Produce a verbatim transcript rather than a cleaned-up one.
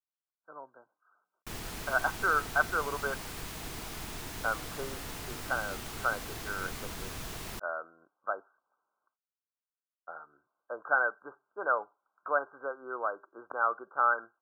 A little bit. Uh, after after a little bit, um, Cade is kind of trying to get your attention, um, Vice, um, and kind of just, you know, glances at you like, is now a good time?